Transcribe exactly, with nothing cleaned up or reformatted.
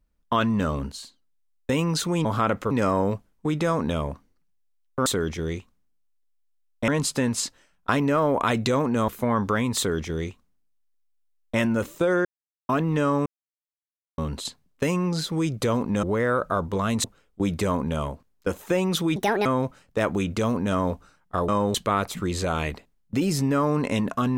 Unknowns. Things we know how to pre- know we don't know. For surgery. For instance, I know I don't know perform brain surgery. And the third, unknown unknowns. Things we don't know. Where our blind we don't know. The things we don't know that we don't know are where spots reside. These known and unknown